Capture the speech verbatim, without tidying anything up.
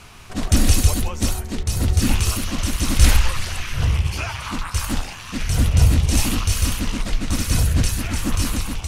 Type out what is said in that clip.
What was that?